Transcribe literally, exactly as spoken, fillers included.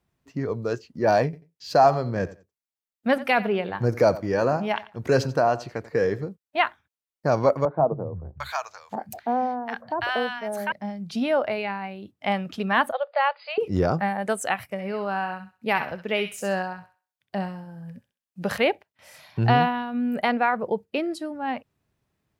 omdat jij samen met... Met Gabriella. Met Gabriella ja. een presentatie gaat geven. Ja. Ja, waar, waar gaat het over? Waar gaat het over? Uh, het gaat uh, over het gaat, uh, geo-A I en klimaatadaptatie. Ja. Uh, dat is eigenlijk een heel uh, ja, breed uh, uh, begrip. Mm-hmm. Um, en waar we op inzoomen